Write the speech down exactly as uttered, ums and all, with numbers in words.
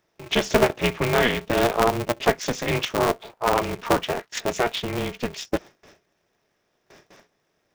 just to let people know, the, um, the Plexus Interop um, project has actually moved into the